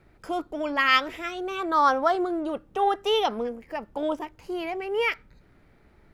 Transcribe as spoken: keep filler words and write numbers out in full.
คือกูล้างให้แน่นอนเว้ยมึงหยุดจู้จี้กับมึงกับกูสักทีได้ไหมเนี่ย